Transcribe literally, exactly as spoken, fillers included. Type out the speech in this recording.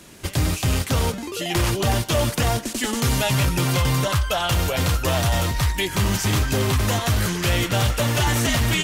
Diffusi lo da cure da